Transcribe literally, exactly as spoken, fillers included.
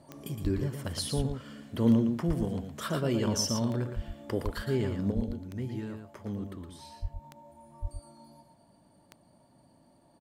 et de la façon dont nous pouvons travailler ensemble pour créer un monde meilleur pour nous tous.